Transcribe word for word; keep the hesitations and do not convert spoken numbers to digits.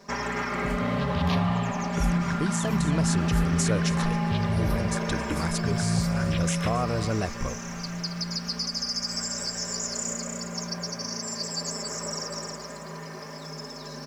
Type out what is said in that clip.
He sent a messenger in search of him, who went to Damascus and as far as Aleppo.